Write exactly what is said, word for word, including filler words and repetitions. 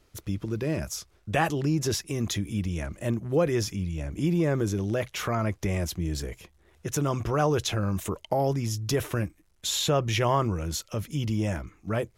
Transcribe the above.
people to dance. That leads us into E D M. And what is E D M? E D M is electronic dance music. It's an umbrella term for all these different subgenres of E D M, right?